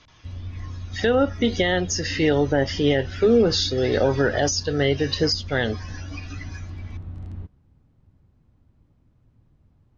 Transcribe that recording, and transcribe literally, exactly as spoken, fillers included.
Philip began to feel that he had foolishly overestimated his strength.